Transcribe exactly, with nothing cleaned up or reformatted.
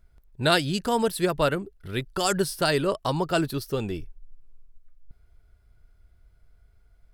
నా e commerce వ్యాపారం record స్థాయిలో అమ్మకాలు చూస్తోంది.